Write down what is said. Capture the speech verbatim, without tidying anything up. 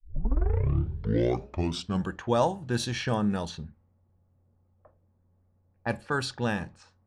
Blog post number twelve. This is Sean Nelson. At first glance,